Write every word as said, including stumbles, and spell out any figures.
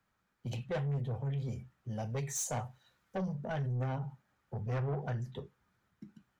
Il permet de relier la Bexa Pompalina au Bairro Alto.